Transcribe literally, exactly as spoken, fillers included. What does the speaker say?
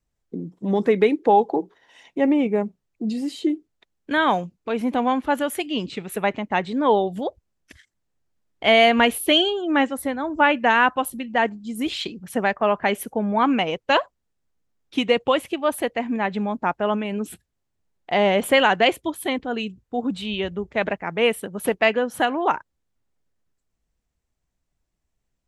Montei bem pouco. E, amiga, desisti. Não, pois então vamos fazer o seguinte: você vai tentar de novo, é, mas sem, mas você não vai dar a possibilidade de desistir. Você vai colocar isso como uma meta, que depois que você terminar de montar pelo menos, é, sei lá, dez por cento ali por dia do quebra-cabeça, você pega o celular.